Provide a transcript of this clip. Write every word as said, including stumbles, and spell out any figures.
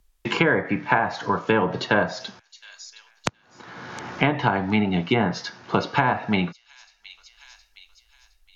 to care if he passed or failed the test. Anti meaning against, plus path meaning